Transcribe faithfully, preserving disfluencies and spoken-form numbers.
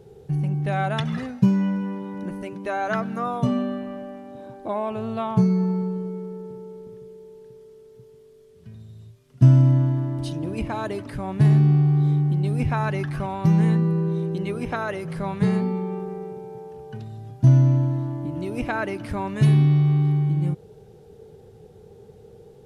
I think that I knew, and I think that I've known all along. But you knew we had it coming, you knew we had it coming, you knew we had it coming. You knew we had it coming.